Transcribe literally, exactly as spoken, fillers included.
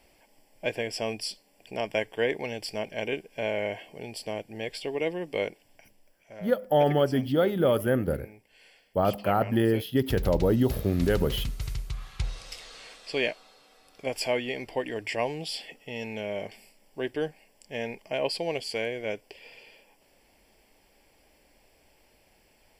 I think it sounds not that great when it's not edited, uh, when it's not mixed or whatever, but uh, یه آمادگیایی لازم داره. باید قبلش یه کتابایی خونده باشی. So yeah, that's how you import your drums in uh, Reaper. And I also want to say that